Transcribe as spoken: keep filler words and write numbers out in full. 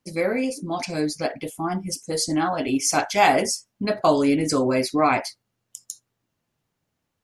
has various mottos that define his personality, such as, Napoleon is always right.